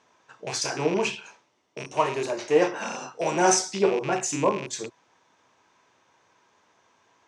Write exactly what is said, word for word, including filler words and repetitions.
On s'allonge, on prend les deux haltères, on inspire au maximum. Donc